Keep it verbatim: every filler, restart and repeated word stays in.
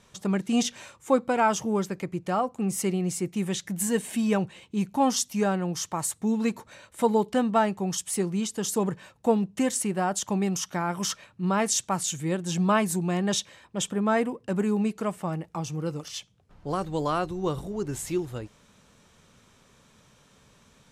Costa Martins foi para as ruas da capital conhecer iniciativas que desafiam e congestionam o espaço público. Falou também com especialistas sobre como ter cidades com menos carros, mais espaços verdes, mais humanas. Mas primeiro abriu o microfone aos moradores. Lado a lado, a Rua da Silva